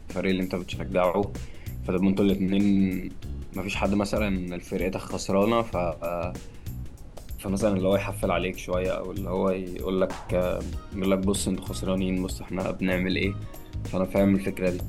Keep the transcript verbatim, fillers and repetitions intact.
الفريق اللي انت بتشجعه، فتبقوا انتوا الاتنين مفيش حد مثلا فرقتك خسرانة ف فمثلا اللي هو يحفل عليك شوية، او اللي هو يقول لك يقول لك بص انتوا خسرانين، بص احنا بنعمل ايه. فانا فاهم الفكرة دي.